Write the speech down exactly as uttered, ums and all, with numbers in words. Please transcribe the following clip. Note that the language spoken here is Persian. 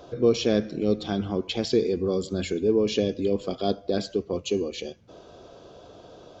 باشد یا تنها کس ابراز نشده باشد یا فقط دست و پاچه باشد.